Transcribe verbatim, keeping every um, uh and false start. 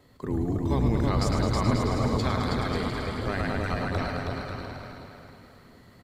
กรูข้อมูลข่าวสารความมั่นคงของชาติรายงานข่าว